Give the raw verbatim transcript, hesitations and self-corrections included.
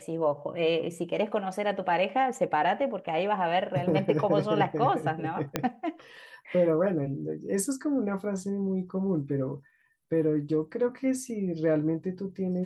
decís vos, eh, si querés conocer a tu pareja, sepárate porque ahí vas a ver realmente cómo son las cosas, ¿no? Pero bueno, eso es como una frase muy común, pero, pero yo creo que si realmente tú tienes